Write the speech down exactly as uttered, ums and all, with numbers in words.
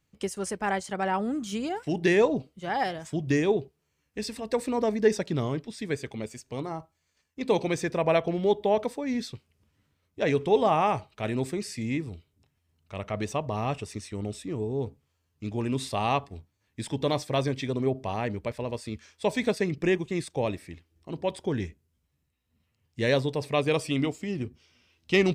Porque se você parar de trabalhar um dia... Fudeu. Já era. Fudeu. E você fala, até o final da vida é isso aqui. Não, é impossível. Aí você começa a espanar. Então, eu comecei a trabalhar como motoca, foi isso. E aí eu tô lá, cara inofensivo. Cara cabeça baixa, assim, senhor, não senhor. Engolindo sapo. Escutando as frases antigas do meu pai. Meu pai falava assim, só fica sem emprego quem escolhe, filho. Não pode escolher. E aí as outras frases eram assim, meu filho, quem não